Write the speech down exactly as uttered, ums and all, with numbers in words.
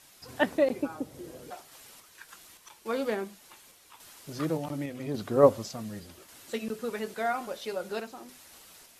Where you been? Zito wanted me to meet his girl for some reason. So you approve of his girl, but she look good or something?